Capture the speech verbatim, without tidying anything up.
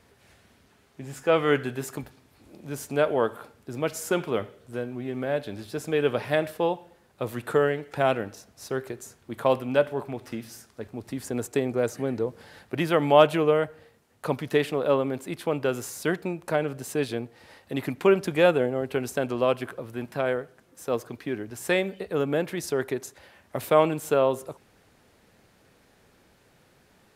we discovered that this, this network is much simpler than we imagined. It's just made of a handful of recurring patterns, circuits. We call them network motifs, like motifs in a stained glass window. But these are modular computational elements. Each one does a certain kind of decision, and you can put them together in order to understand the logic of the entire cell's computer. The same elementary circuits are found in cells